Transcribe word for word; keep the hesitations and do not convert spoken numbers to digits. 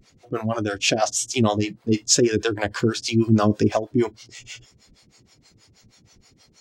open one of their chests, you know, they, they say that they're going to curse you even though they help you.